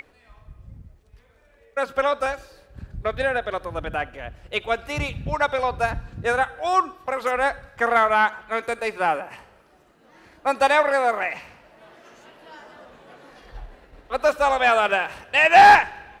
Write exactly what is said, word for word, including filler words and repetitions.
Unes pelotes no tiren a pelotes de petanca. I quan tiri una pelota, hi haurà una persona que raurà. No entendeix nada. No enteneu res de res. On està la meva dona? Nena!